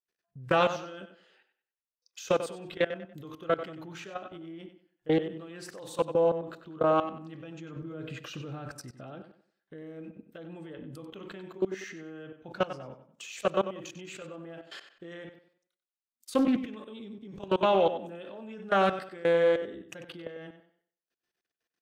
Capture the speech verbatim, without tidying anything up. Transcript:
darzy szacunkiem doktora Kękusia i no, jest osobą, która nie będzie robiła jakichś krzywych akcji, tak? Tak jak mówię, doktor Kękuś pokazał, czy świadomie, czy nieświadomie, co mi imponowało. On jednak takie